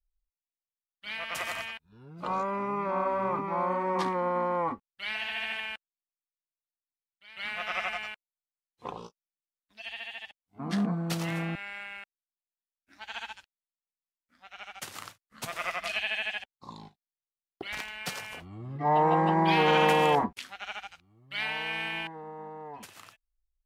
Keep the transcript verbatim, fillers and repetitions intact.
No.